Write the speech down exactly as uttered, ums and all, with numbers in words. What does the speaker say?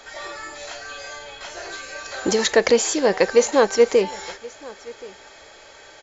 девушка красивая как весна цветы